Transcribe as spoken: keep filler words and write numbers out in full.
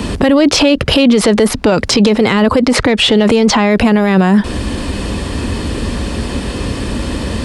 but it would take pages of this book to give an adequate description of the entire panorama.